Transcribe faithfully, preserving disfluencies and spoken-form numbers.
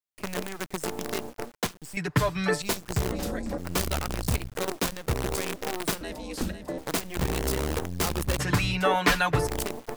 in the mirror, cause if you did, you see the problem is you, cause if you pray, I know that I'm your scapegoat whenever the rain falls, whenever you slip, when you're in a tip, I was there to lean on when I was a kid.